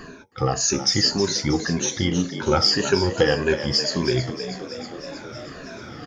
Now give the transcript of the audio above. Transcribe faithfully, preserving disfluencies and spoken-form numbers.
Klassizismus, Jugendstil, klassische Moderne bis zum Leben.